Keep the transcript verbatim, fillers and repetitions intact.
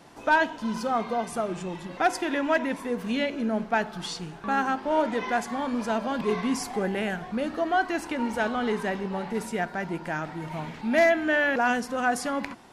Pas qu'ils ont encore ça aujourd'hui. Parce que le mois de février, ils n'ont pas touché. Par rapport au déplacement, nous avons des bus scolaires. Mais comment est-ce que nous allons les alimenter s'il n'y a pas de carburant? Même la restauration